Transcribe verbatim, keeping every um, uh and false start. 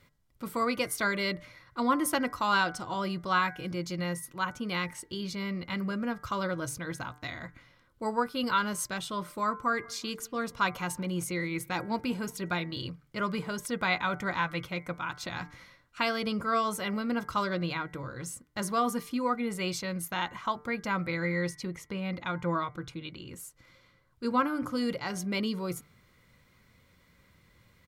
Before we get started, I want to send a call out to all you Black, Indigenous, Latinx, Asian, and women of color listeners out there. We're working on a special four-part She Explores podcast miniseries that won't be hosted by me. It'll be hosted by outdoor advocate Gabacha, highlighting girls and women of color in the outdoors, as well as a few organizations that help break down barriers to expand outdoor opportunities. We want to include as many voices